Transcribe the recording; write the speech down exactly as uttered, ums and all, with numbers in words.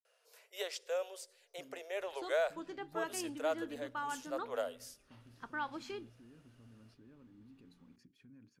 E estamos em primeiro lugar quando se trata de recursos naturais.